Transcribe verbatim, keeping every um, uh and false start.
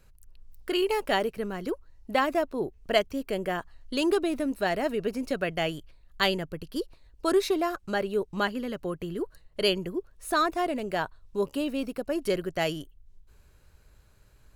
క్రీడా కార్యక్రమాలు దాదాపు ప్రత్యేకంగా లింగభేదం ద్వారా విభజించబడ్డాయి, అయినప్పటికీ పురుషుల మరియు మహిళల పోటీలు రెండూ సాధారణంగా ఒకే వేదికపై జరుగుతాయి.